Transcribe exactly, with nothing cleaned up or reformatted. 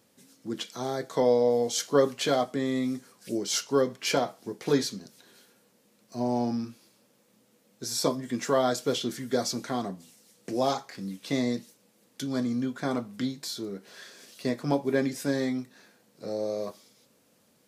which I call scrub chopping or scrub chop replacement. Um, this is something you can try, especially if you've got some kind of block and you can't do any new kind of beats or can't come up with anything. Uh,